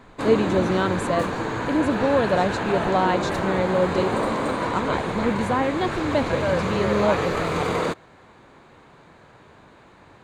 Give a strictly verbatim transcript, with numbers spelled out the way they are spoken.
Lady Josiana said, "It is a bore that I should be obliged to marry Lord Dayford. I, who would desire nothing better than to be in love with him."